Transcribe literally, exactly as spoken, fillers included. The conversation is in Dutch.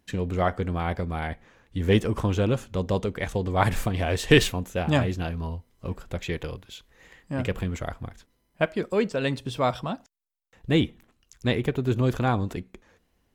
misschien wel bezwaar kunnen maken, maar je weet ook gewoon zelf dat dat ook echt wel de waarde van je huis is. Want ja, ja. hij is nou eenmaal ook getaxeerd al, dus ja. ik heb geen bezwaar gemaakt. Heb je ooit wel eens bezwaar gemaakt? Nee, nee, ik heb dat dus nooit gedaan, want ik,